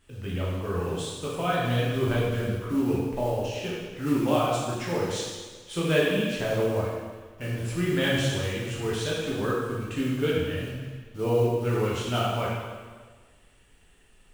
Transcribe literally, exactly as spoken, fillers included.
The young girls, the five men who had been the crew of Paul's ship, drew lots for choice, so that each had a wife, and the three men slaves were set to work for the two good men, though there was not much